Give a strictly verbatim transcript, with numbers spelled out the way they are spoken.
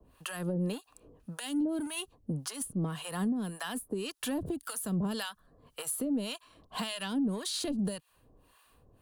driver نے بنگلور میں جس ماہرانہ انداز سے ٹریفک کو سنبھالا، اس سے میں حیران و ششدر